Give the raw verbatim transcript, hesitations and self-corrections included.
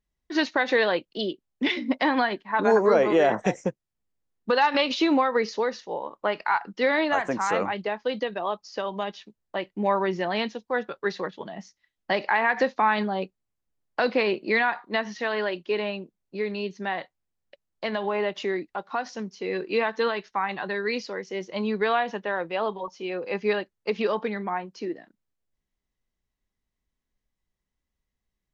There's just pressure to like eat and like have Well, a roof right, over your yeah. head. But that makes you more resourceful. Like I, during I that think time, so. I definitely developed so much like more resilience, of course, but resourcefulness. Like I had to find like, okay, you're not necessarily like getting your needs met in the way that you're accustomed to. You have to like find other resources and you realize that they're available to you if you're like if you open your mind to them.